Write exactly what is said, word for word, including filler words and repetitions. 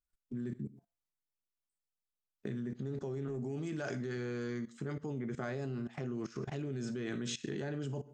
الاتنين الاتنين قويين هجومي، لا ج- فريمبونج دفاعيا حلو، شو حلو نسبيا، مش يعني مش بطال